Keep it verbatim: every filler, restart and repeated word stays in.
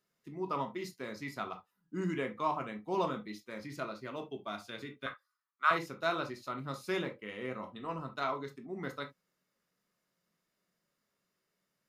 muutaman pisteen sisällä, yhden, kahden, kolmen pisteen sisällä siellä loppupäässä, ja sitten näissä tällaisissa on ihan selkeä ero, niin onhan tämä oikeasti mun mielestä